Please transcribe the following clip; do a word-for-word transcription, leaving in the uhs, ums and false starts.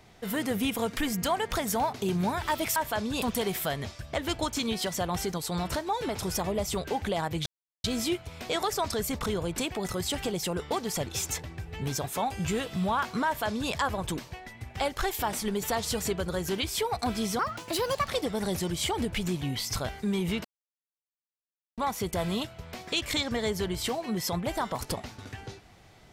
veut de vivre plus dans le présent et moins avec sa famille et son téléphone. Elle veut continuer sur sa lancée dans son entraînement, mettre sa relation au clair avec Jésus et recentrer ses priorités pour être sûre qu'elle est sur le haut de sa liste. Mes enfants, Dieu, moi, ma famille avant tout. Elle préface le message sur ses bonnes résolutions en disant « Je n'ai pas pris de bonnes résolutions depuis des lustres, mais vu que cette année, écrire mes résolutions me semblait important. »